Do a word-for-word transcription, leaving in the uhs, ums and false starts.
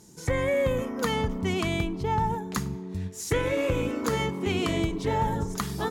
Sing with the angels, sing with the angels